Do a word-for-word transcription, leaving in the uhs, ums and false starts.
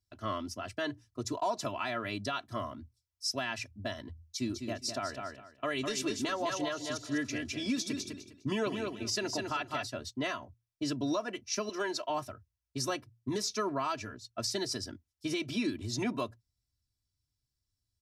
com slash Ben. Go to altoira.com slash Ben to, to get started. started. Alrighty, this week, Matt Walsh announced his career change. He used to be merely a cynical podcast host. Now, he's a beloved children's author. He's like Mister Rogers of cynicism. He debuted his new book,